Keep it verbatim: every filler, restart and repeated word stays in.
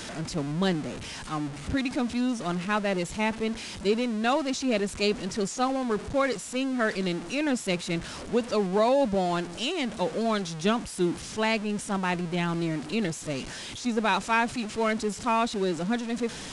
until Monday. I'm pretty confused on how that has happened. They didn't know that she had escaped until someone reported seeing her in an intersection with a robe on and an orange jumpsuit flagging somebody down near an interstate. She's about five feet four inches tall. She weighs one hundred fifty